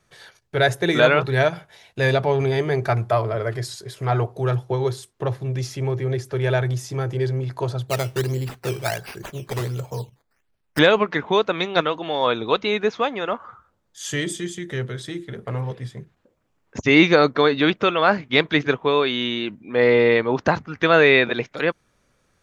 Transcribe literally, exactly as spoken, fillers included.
Pero a este le di la Claro. oportunidad, le di la oportunidad y me ha encantado. La verdad que es, es una locura el juego, es profundísimo, tiene una historia larguísima, tienes mil cosas para hacer, mil historias. Es increíble el juego. Claro, porque el juego también ganó como el GOTY de su año, ¿no? Sí, sí, sí, que pero sí, que le ganó el GOTY, sí. Sí, co- co- yo he visto nomás gameplays del juego y me, me gusta harto el tema de, de la historia.